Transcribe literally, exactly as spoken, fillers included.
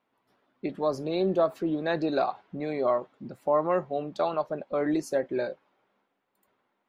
It was named after Unadilla, New York, the former hometown of an early settler.